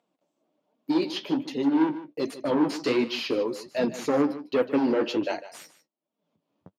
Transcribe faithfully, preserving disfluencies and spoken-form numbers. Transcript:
Each continued its own stage shows and sold different merchandise.